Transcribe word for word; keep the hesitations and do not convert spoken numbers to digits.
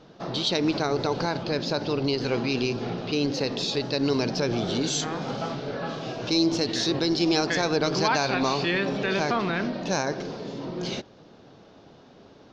Dzisiaj mi tą, tą kartę w Saturnie zrobili pięćset trzy, ten numer co widzisz. pięćset trzy będzie miał okay. cały rok Zgłaszasz za darmo. Się z telefonem? Tak. tak.